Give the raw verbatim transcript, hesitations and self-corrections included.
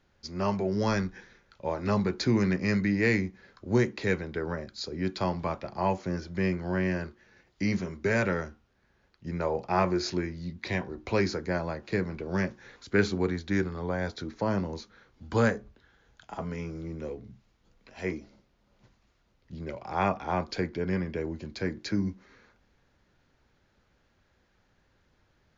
number one or number two in the N B A with Kevin Durant. So you're talking about the offense being ran even better. You know, obviously you can't replace a guy like Kevin Durant, especially what he's did in the last two finals. But, I mean, you know, hey, you know, I'll, I'll take that any day. We can take two